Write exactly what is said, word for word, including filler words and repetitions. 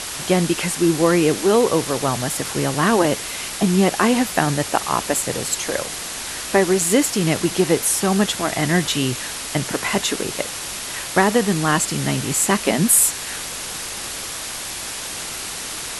Again, because we worry it will overwhelm us if we allow it, and yet I have found that the opposite is true. By resisting it, we give it so much more energy and perpetuate it. Rather than lasting ninety seconds,